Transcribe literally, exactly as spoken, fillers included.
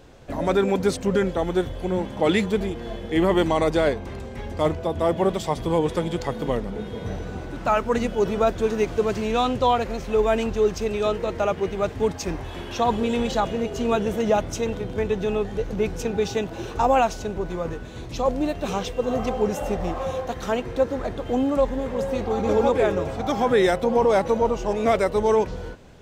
আমাদের মধ্যে স্টুডেন্ট, আমাদের কোনো কলিগ যদি এইভাবে মারা যায়, তার তারপরে তো স্বাস্থ্য ব্যবস্থা কিছু থাকতে পারে না। তারপরে যে প্রতিবাদ চলছে দেখতে পাচ্ছি, নিরন্তর এখানে স্লোগানিং চলছে, নিরন্তর তারা প্রতিবাদ করছেন, সব মিলেমিশে। আপনি দেখছি ইমার্জেন্সি যাচ্ছেন ট্রিটমেন্টের জন্য, দেখছেন পেশেন্ট, আবার আসছেন প্রতিবাদে, সব মিলে একটা হাসপাতালের যে পরিস্থিতি, তা খানিকটা তো একটা অন্য রকমের পরিস্থিতি তৈরি হলো কেন? সে তো হবেই, এত বড় এত বড় সংঘাত, এত বড়